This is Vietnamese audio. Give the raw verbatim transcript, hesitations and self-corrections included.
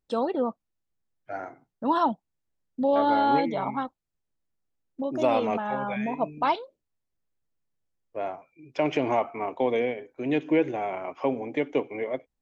chối được, À, đúng không? Mua à vâng, nhưng giỏ hoa mua cái giờ gì mà cô mà mua hộp đấy bánh. và trong trường hợp mà cô đấy cứ nhất quyết là không muốn tiếp tục nữa